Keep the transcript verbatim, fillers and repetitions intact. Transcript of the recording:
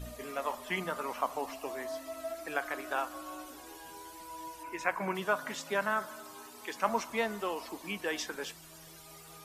en la doctrina de los apóstoles, en la caridad. Esa comunidad cristiana que estamos viendo su vida y se despierta